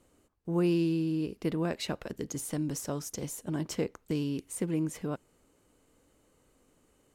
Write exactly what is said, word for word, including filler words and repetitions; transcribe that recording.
we did a workshop at the December solstice, and I took the siblings who